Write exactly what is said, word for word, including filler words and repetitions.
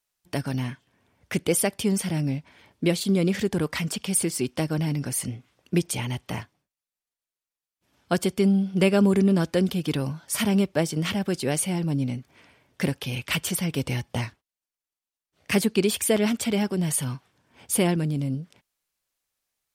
다거나 그때 싹 틔운 사랑을 몇십 년이 흐르도록 간직했을 수 있다거나 하는 것은 믿지 않았다. 어쨌든 내가 모르는 어떤 계기로 사랑에 빠진 할아버지와 새할머니는 그렇게 같이 살게 되었다. 가족끼리 식사를 한 차례 하고 나서 새할머니는